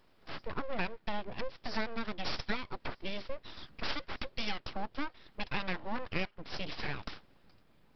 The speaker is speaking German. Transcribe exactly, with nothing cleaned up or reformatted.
Aus dem Umland werden insbesondere die Stauobstwiesen geschützte Biotope mit einer hohen Artenvielfalt.